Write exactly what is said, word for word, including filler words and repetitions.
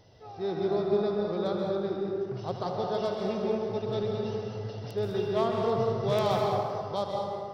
सी हिरो थे विलन थे आ जगह कहीं भूल कर से लिजांड्रो स्क्वायर बस